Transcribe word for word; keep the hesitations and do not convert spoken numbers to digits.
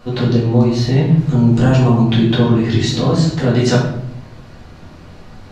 de Moise în preajma Mântuitorului Hristos, tradiția